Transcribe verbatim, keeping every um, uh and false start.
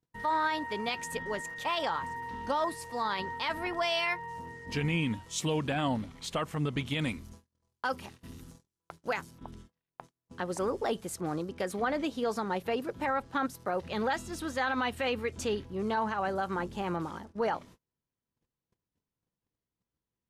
Fine, the next it was chaos. Ghosts flying everywhere. Janine, slow down. Start from the beginning. Okay. Well, I was a little late this morning because one of the heels on my favorite pair of pumps broke, and Lester's was out of my favorite tea. You know how I love my chamomile. Well,